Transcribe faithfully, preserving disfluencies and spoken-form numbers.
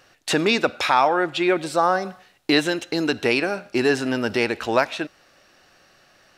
To me, the power of geodesign isn't in the data. It isn't in the data collection.